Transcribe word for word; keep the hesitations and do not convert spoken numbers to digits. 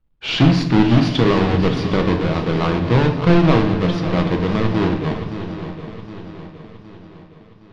Ŝi studis ĉe la Universitato de Adelajdo kaj la Universitato de Melburno.